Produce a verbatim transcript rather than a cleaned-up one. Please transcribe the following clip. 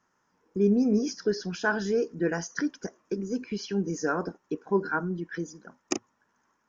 Les ministres sont chargés de la stricte exécution des ordres et programmes du président.